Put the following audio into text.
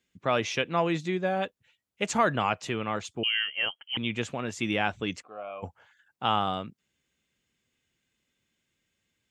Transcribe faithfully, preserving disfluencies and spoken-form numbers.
you probably shouldn't always do that. It's hard not to in our sport, and you just want to see the athletes grow. Um,